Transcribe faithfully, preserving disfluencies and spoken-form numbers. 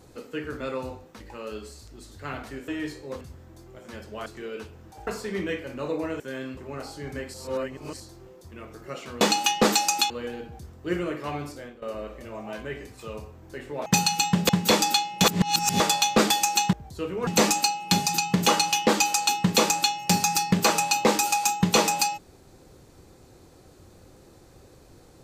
the thicker metal because this was kind of two things, or I think that's why it's good. If you want to see me make another one of them, if you want to see me make something, you know, percussion related, leave it in the comments and, uh, you know, I might make it. So, thanks for watching. So if you want